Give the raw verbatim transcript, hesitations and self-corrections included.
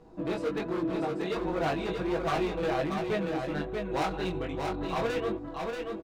தேசத்தை குறித்து நாம் செய்ய போகிற அரிய பெரிய காரியங்களை அறிவிப்பேன் வார்த்தையின்படி அவரை அவரை